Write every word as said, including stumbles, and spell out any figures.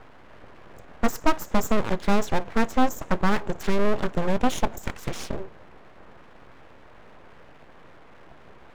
The spokesperson addressed reporters about the timing of the leadership succession.